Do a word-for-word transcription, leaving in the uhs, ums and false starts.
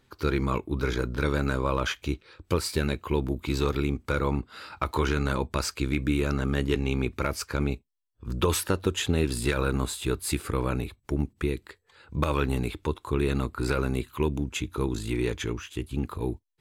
ktorý mal udržať drevené valašky, plstené klobúky s orlým perom a kožené opasky vybíjané medenými prackami v dostatočnej vzdialenosti od cifrovaných pumpiek, bavlnených podkolienok, zelených klobúčikov s diviačou štetinkou,